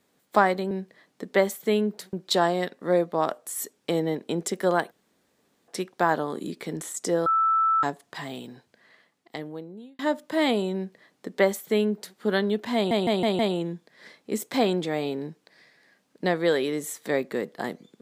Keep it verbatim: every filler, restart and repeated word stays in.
fighting the best thing to giant robots in an intergalactic battle, you can still have pain. And when you have pain, the best thing to put on your pain, pain, pain is Pain Drain. No, really, it is very good. I